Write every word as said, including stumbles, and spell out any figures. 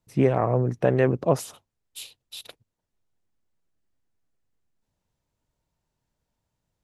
في عوامل تانية بتأثر.